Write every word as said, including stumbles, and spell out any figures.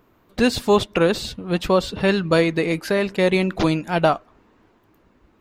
This fortress which was held by the exiled Carian queen Ada.